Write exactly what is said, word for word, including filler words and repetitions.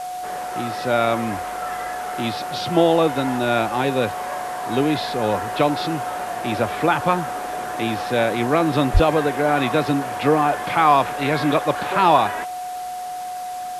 He's um, he's smaller than uh, either Lewis or Johnson. He's a flapper. He's uh, he runs on top of the ground. He doesn't drive power. He hasn't got the power